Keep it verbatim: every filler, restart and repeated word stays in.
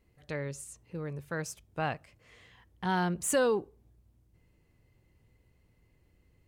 characters who were in the first book. Um, so